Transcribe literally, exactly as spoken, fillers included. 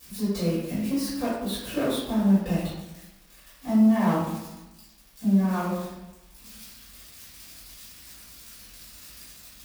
the tape, and his cut was close by my bed. And now, now,